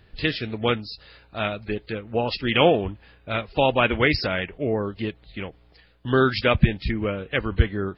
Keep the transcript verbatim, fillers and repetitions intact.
the ones uh, that uh, Wall Street own, uh, fall by the wayside or get, you know, merged up into uh, ever bigger